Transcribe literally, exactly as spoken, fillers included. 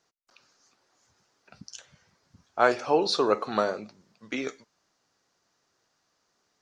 I also recommend Be